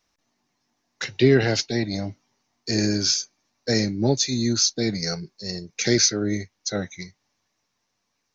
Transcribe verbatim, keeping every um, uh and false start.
Kadeerhast Stadium is a multi-use stadium in Kayseri, Turkey.